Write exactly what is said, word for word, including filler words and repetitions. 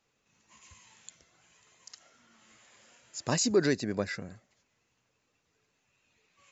спасибо джой тебе большое